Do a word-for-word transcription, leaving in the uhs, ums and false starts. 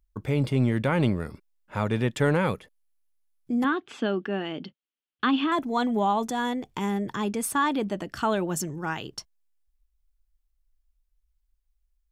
for painting your dining room. How did it turn out? Not so good. I had one wall done, and I decided that the color wasn't right.